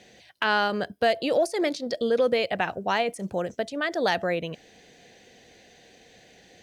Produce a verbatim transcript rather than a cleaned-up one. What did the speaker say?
Um, but you also mentioned a little bit about why it's important, but do you mind elaborating?